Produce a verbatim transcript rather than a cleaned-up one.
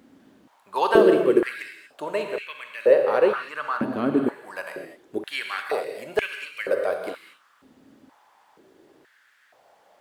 கோதாவரி படுகையில் துணை வெப்பமண்டல அரை ஈரமான காடுகள் உள்ளன. முக்கியமாக இந்திரவதி பள்ளத்தாக்கில்